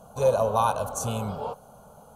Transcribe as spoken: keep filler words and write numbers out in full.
Did a lot of team